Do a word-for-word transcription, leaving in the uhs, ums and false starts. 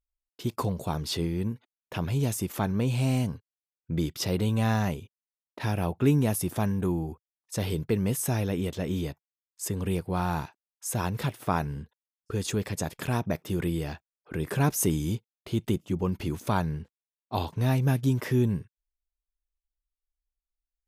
ที่คงความชื้นทำให้ยาสีฟันไม่แห้งบีบใช้ได้ง่ายถ้าเรากลิ้งยาสีฟันดูจะเห็นเป็นเม็ดทรายละเอียดละเอียดซึ่งเรียกว่าสารขัดฟันเพื่อช่วยขจัดคราบแบคทีเรียหรือคราบสีที่ติดอยู่บนผิวฟันออกง่ายมากยิ่งขึ้น